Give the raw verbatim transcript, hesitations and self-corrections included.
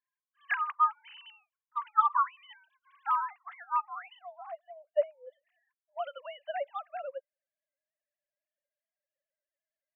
These operations, uh, when you're operationalizing things, one of the ways that I talk about it with